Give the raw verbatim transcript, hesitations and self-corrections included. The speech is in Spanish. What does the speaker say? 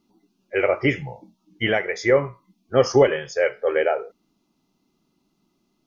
El racismo y la agresión no suelen ser tolerados.